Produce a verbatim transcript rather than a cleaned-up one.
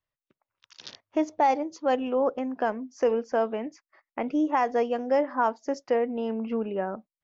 His parents were low-income civil servants, and he has a younger half-sister named Julia.